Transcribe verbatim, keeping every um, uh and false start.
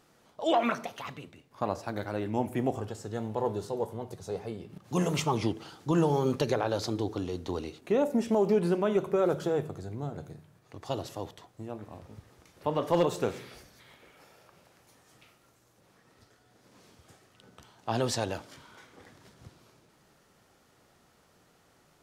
اوعى عمرك تحكي حبيبي. خلاص حقك علي. المهم في مخرج هسه جاي من برا بده يصور في منطقه سياحيه. قول له مش موجود، قول له انتقل على صندوق الدولي. كيف مش موجود اذا ميك بالك شايفك اذا مالك؟ طب خلص فوته. يلا تفضل تفضل استاذ. اهلا وسهلا.